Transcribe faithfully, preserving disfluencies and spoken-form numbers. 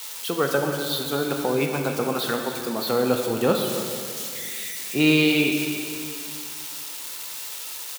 Súper, esta conversación sobre los hobbies me encantó conocer un poquito más sobre los tuyos. Y